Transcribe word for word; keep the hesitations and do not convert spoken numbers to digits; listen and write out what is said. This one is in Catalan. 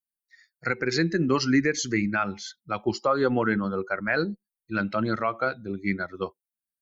Representen dos líders veïnals, la Custòdia Moreno del Carmel i l'Antònia Roca del Guinardó.